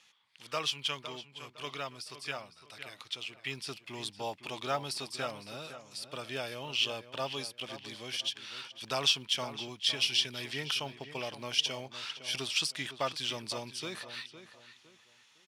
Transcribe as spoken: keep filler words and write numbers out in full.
w dalszym ciągu programy socjalne, takie jak chociażby pięćset plus, bo programy socjalne sprawiają, że Prawo i Sprawiedliwość w dalszym ciągu cieszy się największą popularnością wśród wszystkich partii rządzących